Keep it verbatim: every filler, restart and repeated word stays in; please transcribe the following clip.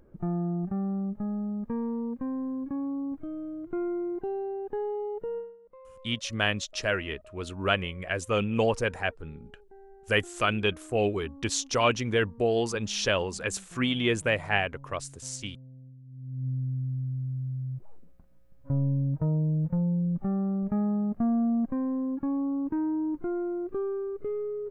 Each man's chariot was running as though naught had happened. They thundered forward, discharging their balls and shells as freely as they had across the sea.